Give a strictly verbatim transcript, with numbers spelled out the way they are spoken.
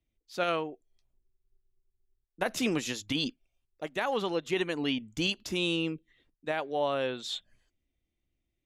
So that team was just deep. Like, that was a legitimately deep team that was